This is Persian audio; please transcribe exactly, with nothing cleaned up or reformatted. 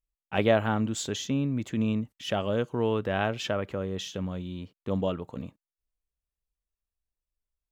اگر هم دوست داشتین میتونین شقایق رو در شبکه‌های اجتماعی دنبال بکنین.